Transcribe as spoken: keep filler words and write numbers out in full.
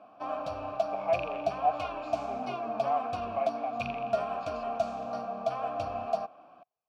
The highway is also receiving moving ground to bypass Greenville, Mississippi.